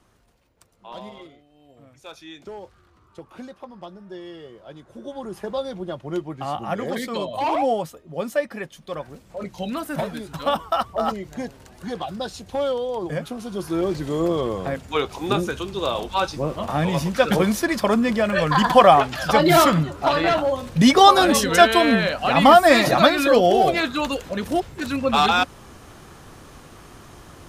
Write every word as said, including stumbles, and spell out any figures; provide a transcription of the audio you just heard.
아니 기사신 저 저 클립 한번 봤는데 아니 코고모를 세 방에 그냥 보내버리시던데. 아 아르고스 코고모 원 사이클에 죽더라고요. 아니 겁나 세던데 진짜. 아니 그 그게 맞나 싶어요. 네? 엄청 세졌어요 지금. 아니 뭘 겁나 세 쫀드가 오바지. 아니 진짜 건슬이 저런 얘기하는 건 리퍼랑 진짜 아니야, 무슨 아니, 뭐, 리거는 아니, 진짜 왜? 좀 야만해 야만스러워. 호응해줘도 아니 호응해준 건데. 아.